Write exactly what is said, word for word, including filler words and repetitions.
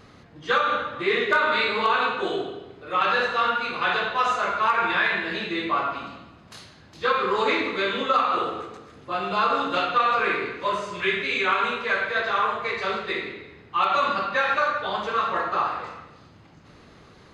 जब डेल्टा मेघवाल को राजस्थान की भाजपा सरकार न्याय नहीं दे पाती, जब रोहित वेमुला को बंडारू दत्तात्रेय और स्मृति ईरानी के अत्याचारों के चलते आत्महत्या तक पहुंचना पड़ता है,